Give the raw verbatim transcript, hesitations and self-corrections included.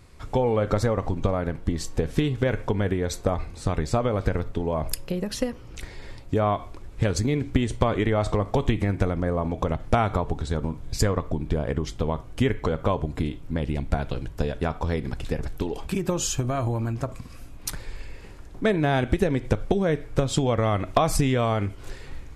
kollega seurakuntalainen piste fi verkkomediasta Sari Savela, tervetuloa. Kiitoksia. Ja Helsingin piispa Iri Askolan kotikentällä meillä on mukana pääkaupunkiseudun seurakuntia edustava kirkko- ja kaupunkimedian päätoimittaja Jaakko Heinimäki, tervetuloa. Kiitos, hyvää huomenta. Mennään pitemmittä puheitta suoraan asiaan.